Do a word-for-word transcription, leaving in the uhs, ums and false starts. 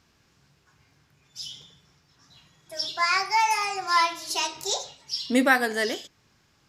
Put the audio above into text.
मी पागल झाले.